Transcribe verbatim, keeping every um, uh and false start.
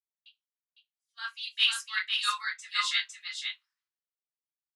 Fluffy Baseboard Yogurt Division. Division.